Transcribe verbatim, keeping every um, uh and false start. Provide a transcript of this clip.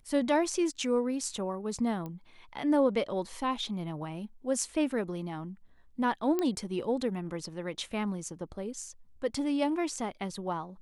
So Darcy's jewelry store was known, and though a bit old-fashioned in a way, was favorably known, not only to the older members of the rich families of the place, but to the younger set as well,